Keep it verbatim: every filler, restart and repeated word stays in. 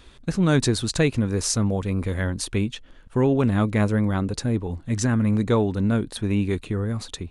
Little notice was taken of this somewhat incoherent speech, for all were now gathering round the table, examining the gold and notes with eager curiosity.